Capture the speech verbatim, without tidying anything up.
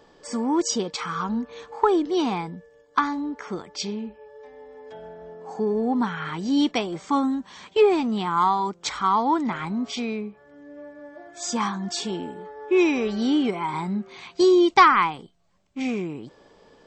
足且长，会面安可知？胡马依北风，越鸟巢南枝。相去日已远，衣带日